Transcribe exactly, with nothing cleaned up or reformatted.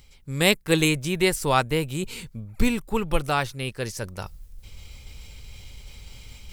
में कलेजी दे सोआदै गी बिलकुल बर्दाश्त नेईं करी सकदा।